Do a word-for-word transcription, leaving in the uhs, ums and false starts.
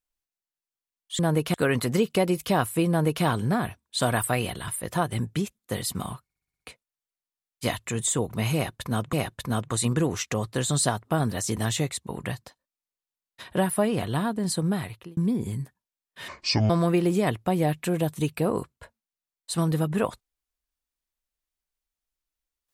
Innan det ska du inte dricka ditt kaffe innan det kallnar, sa Rafaela, för det hade en bitter smak. Gertrud såg med häpnad häpnad på sin brorsdotter som satt på andra sidan köksbordet. Rafaela hade en så märklig min. Som om hon ville hjälpa Gertrud att dricka upp. Som om det var brott.